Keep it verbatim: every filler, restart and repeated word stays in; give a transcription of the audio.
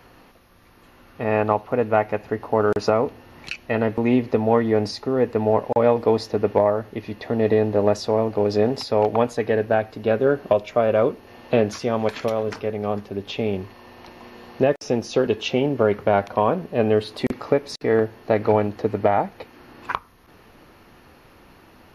and I'll put it back at three quarters out. And I believe the more you unscrew it, the more oil goes to the bar. If you turn it in, the less oil goes in. So once I get it back together, I'll try it out and see how much oil is getting onto the chain. Next, insert a chain brake back on, and there's two clips here that go into the back.